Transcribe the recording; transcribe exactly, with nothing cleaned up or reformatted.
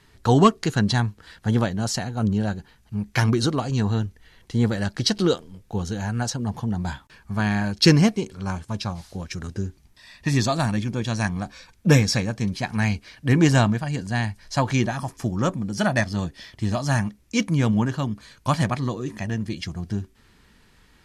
cấu bớt cái phần trăm, và như vậy nó sẽ gần như là càng bị rút lõi nhiều hơn. Thì như vậy là cái chất lượng của dự án nó sẽ không đảm bảo, và trên hết ý là vai trò của chủ đầu tư. Thế thì rõ ràng đây chúng tôi cho rằng là để xảy ra tình trạng này đến bây giờ mới phát hiện ra, sau khi đã có phủ lớp rất là đẹp rồi, thì rõ ràng ít nhiều muốn hay không có thể bắt lỗi cái đơn vị chủ đầu tư.